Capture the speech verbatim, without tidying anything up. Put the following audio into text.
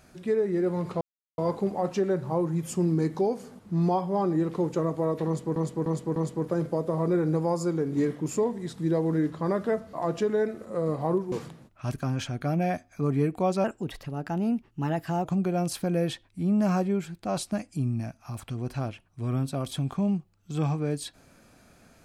Երևան քաղաքում աճել են հարյուր հիսունմեկով, մահվան ելքով ճանապարհատրանսպորտ տրանսպորտային պատահարները նվազել են երկուսով, իսկ վիրավորների քանակը աճել են հարյուրով։ Հատկանշական է, որ երկու հազար ութ թվականին մայրաքաղաքում գրանցվել էր ինը հարյուր տասնինը ավտովթար, որոնց արդյունքում զոհվեց